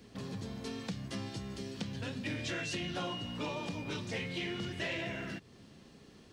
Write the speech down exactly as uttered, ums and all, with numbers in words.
The New Jersey Local will take you there.